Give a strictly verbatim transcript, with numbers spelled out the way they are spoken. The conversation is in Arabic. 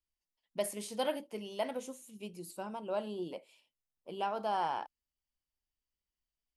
بس مش لدرجه اللي انا بشوف في الفيديوز، فاهمه؟ اللي هو ال- اللي اقعد